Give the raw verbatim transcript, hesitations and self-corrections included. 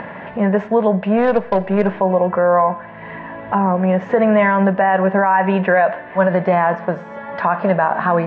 You know, this little beautiful, beautiful little girl, um, you know, sitting there on the bed with her I V drip. One of the dads was talking about how he